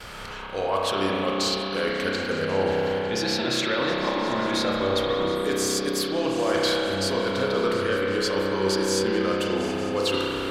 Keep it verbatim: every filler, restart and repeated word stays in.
Oh, actually not uh, critical at all. Is this an Australian problem or a New South Wales problem? It's, it's worldwide. So the data that we have in New South Wales is similar to what you